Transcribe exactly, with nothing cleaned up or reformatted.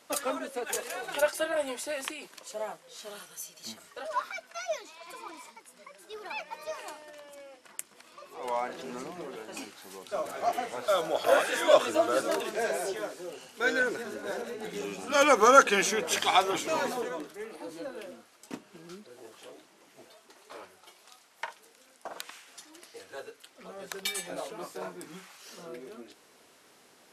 شراك سرنا يمشي سي شراب شراب سيدي شراب حتى يجي لا لا بالك نشوف تشقع على شنو هذا